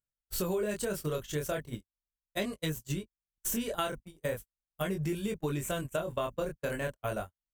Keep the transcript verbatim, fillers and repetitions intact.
सोहळ्याच्या सुरक्षेसाठी N S G, C R P F आणि दिल्ली पोलिसांचा वापर करण्यात आला.